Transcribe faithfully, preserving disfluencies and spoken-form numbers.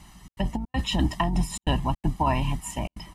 But the merchant understood what the boy had said.